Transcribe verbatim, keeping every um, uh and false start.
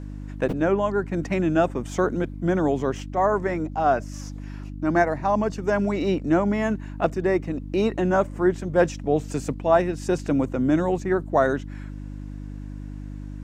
that no longer contain enough of certain minerals are starving us. No matter how much of them we eat, no man of today can eat enough fruits and vegetables to supply his system with the minerals he requires